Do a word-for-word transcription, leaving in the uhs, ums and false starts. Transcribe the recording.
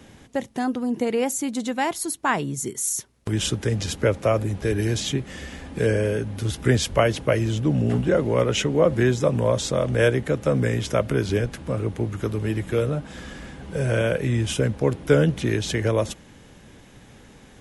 despertando o interesse de diversos países. Isso tem despertado o interesse eh, dos principais países do mundo e agora chegou a vez da nossa América também estar presente com a República Dominicana eh, e isso é importante, esse relacionamento.